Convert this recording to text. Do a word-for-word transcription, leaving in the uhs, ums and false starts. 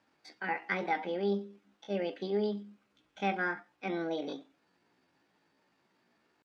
are Ida Piri, Katy Perry, Keva, and Lily.